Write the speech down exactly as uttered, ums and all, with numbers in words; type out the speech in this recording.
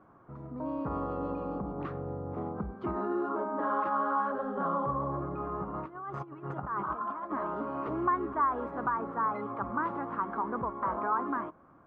ไม่ว่าชีวิตจะต่างกันแค่ไหนมั่นใจสบายใจกับมาตรฐานของระบบแปดร้อยใหม่